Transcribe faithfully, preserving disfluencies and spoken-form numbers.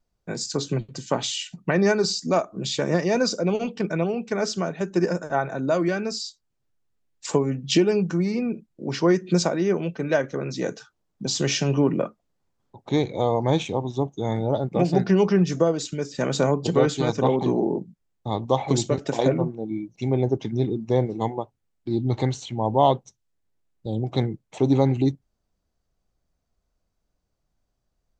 استثمر تنفعش مع ان يانس، لا مش يعني يانس. انا ممكن انا ممكن اسمع الحته دي يعني الاو يانس فور جيلن جرين وشويه ناس عليه وممكن لاعب كمان زياده، بس مش هنقول لا. اوكي اه ماشي اه بالظبط يعني، لا انت ممكن اصلا ممكن ممكن جباري سميث يعني مثلا، احط جباري دلوقتي سميث هتضحي برضه هتضحي باتنين برسبكتيف لعيبه حلو. من التيم اللي انت بتبنيه لقدام، اللي هم بيبنوا كيمستري مع بعض. يعني ممكن فريدي فان فليت